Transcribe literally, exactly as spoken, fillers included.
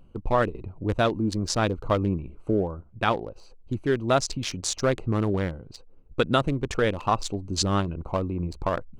departed without losing sight of Carlini, for, doubtless, he feared lest he should strike him unawares, but nothing betrayed a hostile design on Carlini's part.